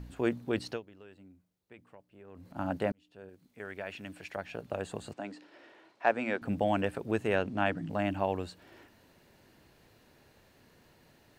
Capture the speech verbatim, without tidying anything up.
So we'd, we'd still be losing big crop yield, uh, damage to irrigation infrastructure, those sorts of things. Having a combined effort with our neighbouring landholders